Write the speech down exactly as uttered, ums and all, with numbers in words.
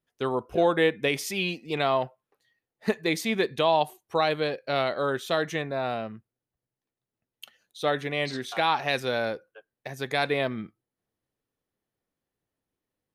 They're reported. They see, you know, they see that Dolph, Private uh, or Sergeant um, Sergeant Andrew Scott has a has a goddamn